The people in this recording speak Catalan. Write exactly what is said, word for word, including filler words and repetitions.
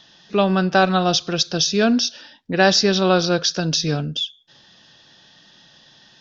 És possible augmentar-ne les prestacions gràcies a les extensions.